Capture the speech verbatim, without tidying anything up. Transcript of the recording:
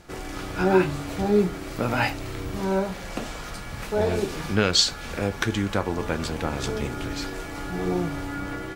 Bye-bye. Bye. Bye-bye. Uh, uh, nurse, uh, could you double the benzodiazepine, please? Uh.